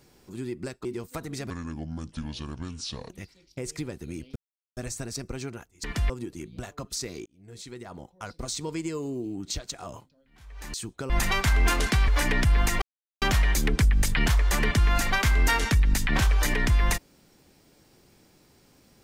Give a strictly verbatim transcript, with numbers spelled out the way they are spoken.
video di Black Video, fatemi sapere nei commenti cosa ne pensate e iscrivetevi per restare sempre aggiornati su Call of Duty Black Ops sei. Noi ci vediamo al prossimo video, ciao ciao su Call of